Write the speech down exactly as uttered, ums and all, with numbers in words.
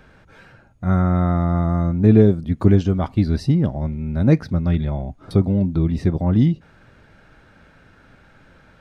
Un élève du collège de Marquise aussi, en annexe, maintenant il est en seconde au lycée Branly.